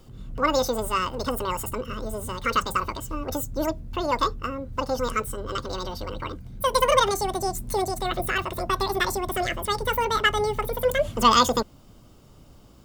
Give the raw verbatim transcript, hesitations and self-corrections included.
One of the issues is, uh, because it's a mirrorless system, uh, it uses uh, contrast-based autofocus, uh, which is usually pretty okay, um, but occasionally it hunts, and, and that can be a major issue when recording. So there's a little bit of an issue with the G H two and G H three reference to autofocusing, but there isn't that issue with the Sony Alphas, right? Can you tell us a little bit about the new focusing system we've done? That's right, I actually think